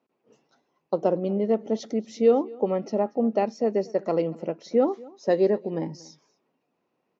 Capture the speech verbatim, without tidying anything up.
El termini de prescripció començarà a comptar-se des que la infracció s'haguera comès.